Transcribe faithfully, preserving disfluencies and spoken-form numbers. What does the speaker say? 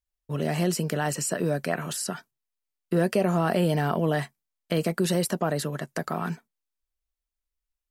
kuulija helsinkiläisessä yökerhossa. Yökerhoa ei enää ole, eikä kyseistä parisuhdettakaan.